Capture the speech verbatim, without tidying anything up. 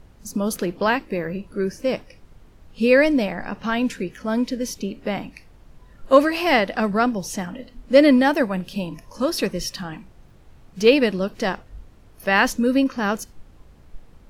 mostly blackberry, grew thick. Here and there a pine tree clung to the steep bank. Overhead a rumble sounded. Then another one came, closer this time. David looked up. Fast-moving clouds